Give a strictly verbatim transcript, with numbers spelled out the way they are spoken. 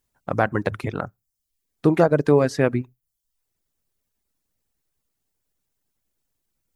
Badminton खेलना। तुम क्या करते हो ऐसे अभी?